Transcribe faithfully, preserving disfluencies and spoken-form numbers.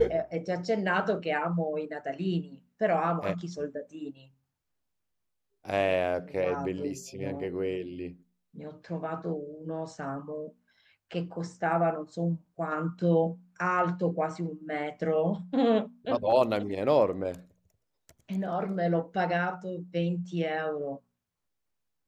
E, e ti ho accennato che amo i natalini, però amo Eh, anche i soldatini. eh, Ho ok, trovato bellissimi anche uno, quelli. ne ho trovato uno, Samu, che costava non so un quanto, alto quasi un metro. Madonna mia, enorme. Enorme, l'ho pagato venti euro.